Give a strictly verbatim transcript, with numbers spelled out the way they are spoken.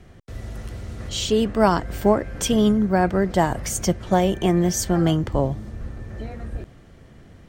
She brought fourteen rubber ducks to play in the swimming pool.